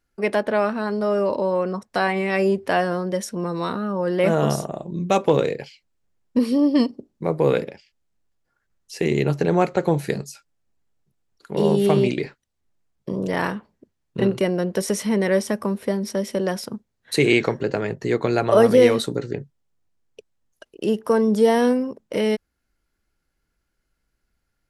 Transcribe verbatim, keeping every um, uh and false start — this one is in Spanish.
que está trabajando o no está ahí, está donde su mamá o lejos. Ah, va a poder, va a poder. Sí, nos tenemos harta confianza, como Y familia. ya, Mm. entiendo. Entonces se generó esa confianza, ese lazo. Sí, completamente. Yo con la mamá me llevo Oye, súper bien. y con Jan,